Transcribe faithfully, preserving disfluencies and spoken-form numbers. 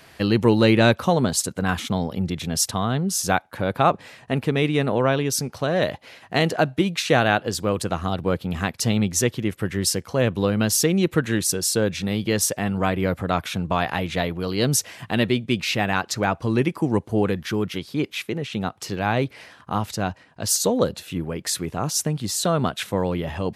A Liberal leader, columnist at the National Indigenous Times, Zach Kirkup, and comedian Aurelia St Clair. And a big shout out as well to the hardworking Hack team, executive producer Claire Bloomer, senior producer Serge Negus, and radio production by A J Williams. And a big, big shout out to our political reporter Georgia Hitch, finishing up today after a solid few weeks with us. Thank you so much for all your help.